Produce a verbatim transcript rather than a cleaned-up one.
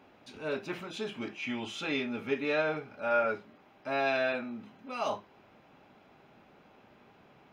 uh, differences, which you'll see in the video, uh, and well,